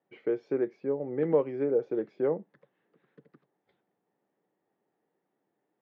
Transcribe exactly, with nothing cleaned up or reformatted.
Je fais sélection, mémoriser la sélection.